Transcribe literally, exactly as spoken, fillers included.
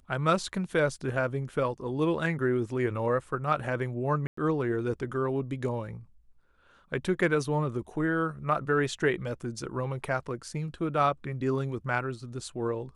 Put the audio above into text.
I must confess to having felt a little angry with Leonora for not having warned me earlier that the girl would be going. I took it as one of the queer, not very straight methods that Roman Catholics seem to adopt in dealing with matters of this world.